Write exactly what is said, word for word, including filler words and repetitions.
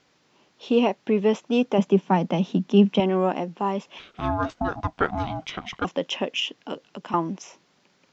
he had previously testified that he gave general advice and was not the partner in charge of the church's accounts